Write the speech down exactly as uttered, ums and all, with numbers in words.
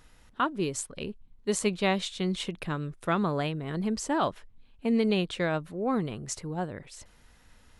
Obviously, the suggestion should come from a layman himself, in the nature of warnings to others.